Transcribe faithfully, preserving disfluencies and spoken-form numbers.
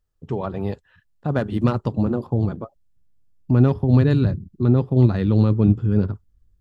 จั่วอะไรเงี้ยถ้าแบบหิมะตกมันก็คงแบบว่ามันก็คงไม่ได้แหละมันก็คงไหลลงมาบนพื้นนะครับ